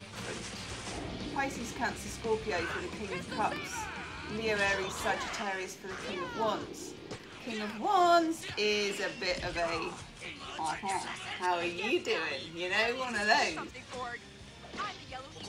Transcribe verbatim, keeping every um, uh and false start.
Pisces, Cancer, Scorpio for the King of Cups. Leo, Aries, Sagittarius for the King of Wands. King of Wands is a bit of a, uh-huh, how are you doing? You know, one of those.